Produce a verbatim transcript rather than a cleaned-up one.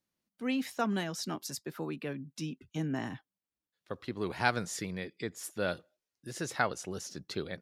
brief thumbnail synopsis before we go deep in there? For people who haven't seen it, it's the this is how it's listed too. And